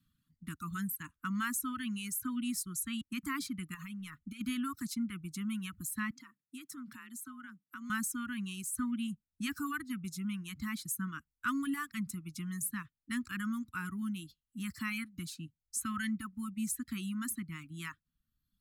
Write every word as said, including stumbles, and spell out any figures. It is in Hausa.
da ƙahonsa, amma sauran ya yi sauri sosai ya tashi daga hanya daidai lokacin da bijimin ya fusata ya tunkari sauran, amma sauran ya yi sauri ya kawar da bijimin ya tashi sama. An wulaƙanta bijimin sa, ɗan ƙaramin ƙwaro ne ya kayar da shi, sauran dabbobi suka yi masa dariya.